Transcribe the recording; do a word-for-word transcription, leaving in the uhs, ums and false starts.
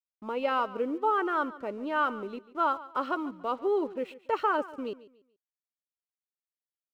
मया वृण्वानां कन्यां मिलित्वा अहं बहु हृष्टः अस्मि।